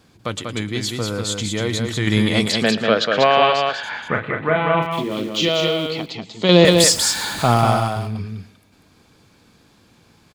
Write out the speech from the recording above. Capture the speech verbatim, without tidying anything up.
budget, budget movies, movies for, for studios, including X-Men First Class, Wreck-It Ralph, G I Joe, Captain Phillips, um,